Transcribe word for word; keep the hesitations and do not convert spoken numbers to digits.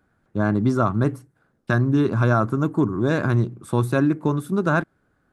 Yani bir zahmet kendi hayatını kur ve hani sosyallik konusunda da her